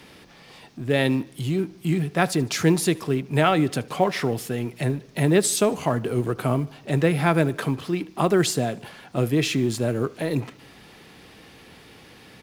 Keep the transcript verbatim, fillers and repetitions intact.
then you you that's intrinsically, now it's a cultural thing, and, and it's so hard to overcome, and they have a complete other set of issues that are, and